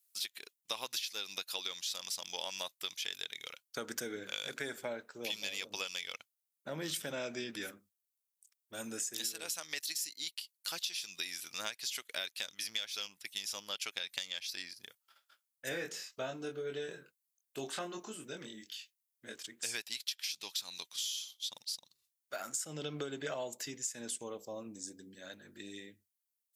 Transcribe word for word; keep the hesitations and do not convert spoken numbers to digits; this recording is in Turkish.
daha dışlarında kalıyormuş sanırsam bu anlattığım şeylere göre. Tabii tabii. Ee, Epey farklı. Filmlerin yapılarına göre. Ama hiç fena değil ya. Ben de seviyorum. Mesela sen Matrix'i ilk kaç yaşında izledin? Herkes çok erken. Bizim yaşlarımızdaki insanlar çok erken yaşta izliyor. Evet. Ben de böyle doksan dokuzdu değil mi ilk Matrix? Evet. İlk çıkışı doksan dokuz sanırsam. Ben sanırım böyle bir altı yedi sene sonra falan izledim yani. Bir